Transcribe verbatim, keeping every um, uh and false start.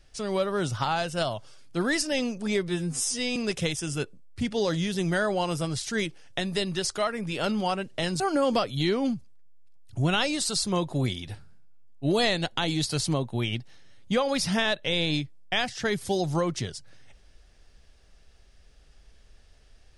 or whatever is high as hell. The reasoning we have been seeing the cases that people are using marijuanas on the street and then discarding the unwanted ends. I don't know about you. When I used to smoke weed, when I used to smoke weed, you always had a ashtray full of roaches.